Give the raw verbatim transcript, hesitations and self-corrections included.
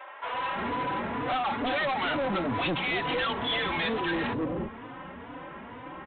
Oh, we can't help you, mister.